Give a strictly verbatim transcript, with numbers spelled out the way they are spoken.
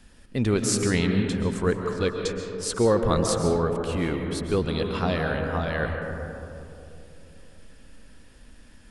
Into it streamed, over it clicked, score upon score of cubes, building it higher and higher.